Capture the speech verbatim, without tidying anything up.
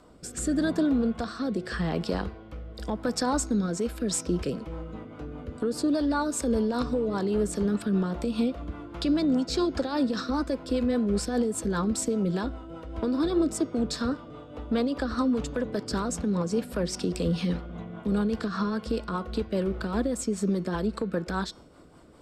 सिदरतुल मुंतहा दिखाया गया और पचास नमाजें फ़र्ज़ की गईं। रसूलुल्लाह सल्लल्लाहु अलैहि वसल्लम फरमाते हैं कि मैं नीचे उतरा यहाँ तक कि मैं मूसा अलैहिस्सलाम से मिला। उन्होंने मुझसे पूछा, मैंने कहा मुझ पर पचास नमाजें फ़र्ज़ की गई हैं। उन्होंने कहा कि आपके पैरोकार ऐसी जिम्मेदारी को बर्दाश्त